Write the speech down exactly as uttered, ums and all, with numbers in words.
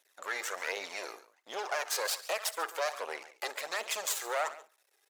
Degree from A U. You'll access expert faculty and connections throughout